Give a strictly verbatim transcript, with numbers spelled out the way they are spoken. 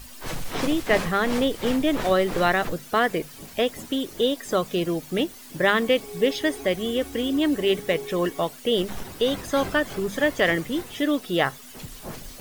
श्री प्रधान ने Indian oil द्वारा उत्पादित एक्स पी एक सौ के रूप में ब्रांडेड विश्व स्तरीय प्रीमियम ग्रेड पेट्रोल ऑक्टेन एक सौ का दूसरा चरण भी शुरू किया।